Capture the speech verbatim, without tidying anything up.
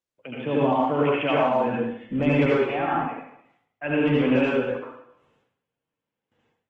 until my first job in Mingo County. I didn't even know that